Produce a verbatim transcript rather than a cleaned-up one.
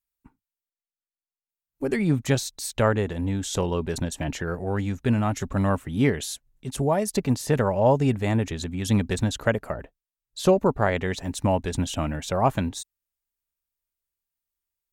Whether you've just started a new solo business venture or you've been an entrepreneur for years, it's wise to consider all the advantages of using a business credit card. Sole proprietors and small business owners are often